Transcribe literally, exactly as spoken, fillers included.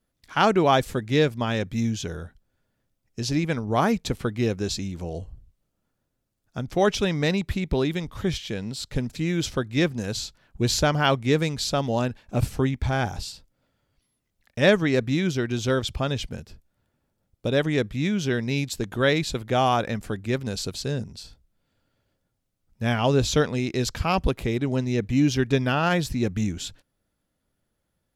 How do I forgive my abuser? Is it even right to forgive this evil? Unfortunately, many people, even Christians, confuse forgiveness with somehow giving someone a free pass. Every abuser deserves punishment, but every abuser needs the grace of God and forgiveness of sins. Now, this certainly is complicated when the abuser denies the abuse.